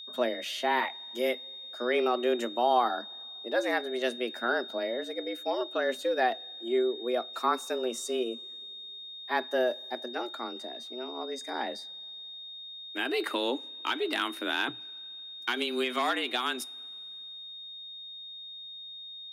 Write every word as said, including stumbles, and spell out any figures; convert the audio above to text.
players. Shaq, get Kareem Abdul-Jabbar. It doesn't have to be just be current players. It can be former players too that you we constantly see at the at the dunk contest. You know, all these guys. That'd be cool. I'd be down for that. I mean, we've already gone